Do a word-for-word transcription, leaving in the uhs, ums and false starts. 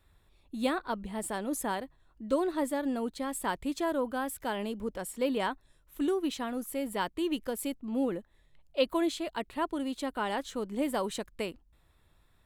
या अभ्यासानुसार, दोन हजार नऊच्या साथीच्या रोगास कारणीभूत असलेल्या फ्लू विषाणूचे जातीविकसित मूळ एकोणीसशे अठरा पूर्वीच्या काळात शोधले जाऊ शकते.